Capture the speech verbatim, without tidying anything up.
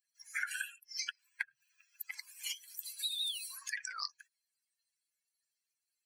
Take that off.